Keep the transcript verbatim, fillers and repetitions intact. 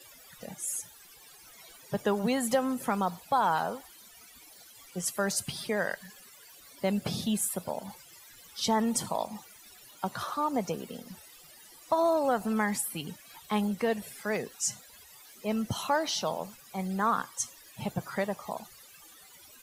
This. But the wisdom from above is first pure, then peaceable, gentle, accommodating, full of mercy and good fruit, impartial and not hypocritical.